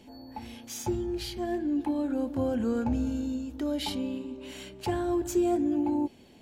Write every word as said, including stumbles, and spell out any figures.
心生般若波罗蜜多时，照见无